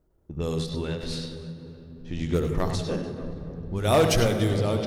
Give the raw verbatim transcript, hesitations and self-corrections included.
those lifts. Should you go to CrossFit? What I would try to do is I would